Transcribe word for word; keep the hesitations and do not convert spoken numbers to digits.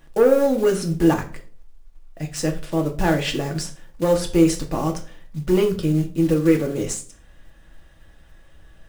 All was black, except for the parish lamps, well spaced apart, blinking in the river mist.